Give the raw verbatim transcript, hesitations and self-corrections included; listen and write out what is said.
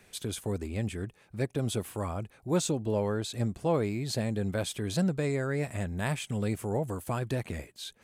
Justice for the injured, victims of fraud, whistleblowers, employees, and investors in the Bay Area and nationally for over five decades.